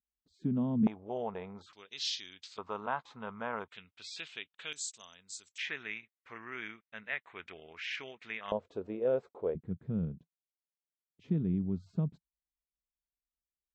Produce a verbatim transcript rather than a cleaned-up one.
Tsunami warnings were issued for the Latin American Pacific coastlines of Chile, Peru, and Ecuador shortly after the earthquake occurred. Chile was subsequently